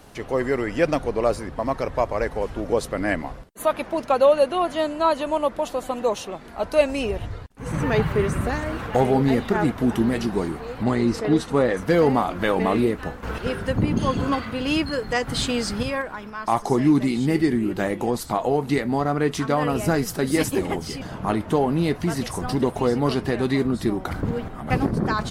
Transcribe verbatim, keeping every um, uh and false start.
Koji vjeruju jednako dolaziti, pa makar papa rekao tu gospe nema. Svaki put kada ovdje dođem, nađem ono pošto sam došla, a to je mir. Ovo mi je prvi put u Međugorju. Moje iskustvo je veoma, veoma lijepo. Ako ljudi ne vjeruju da je Gospa ovdje, moram reći da ona zaista jeste ovdje. Ali to nije fizičko čudo koje možete dodirnuti rukama.